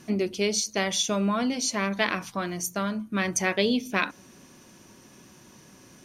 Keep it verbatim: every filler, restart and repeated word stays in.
هندوکش در شمال شرق افغانستان منطقه‌ای فعال